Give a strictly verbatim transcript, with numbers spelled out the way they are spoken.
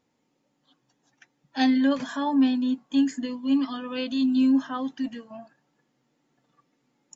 And look how many things the wind already knew how to do.